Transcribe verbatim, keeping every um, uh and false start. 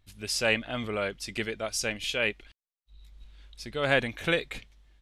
the same envelope to give it that same shape. So go ahead and click